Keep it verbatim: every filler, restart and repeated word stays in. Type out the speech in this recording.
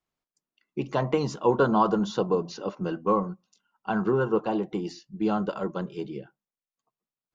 It contains outer northern suburbs of Melbourne and rural localities beyond the urban area.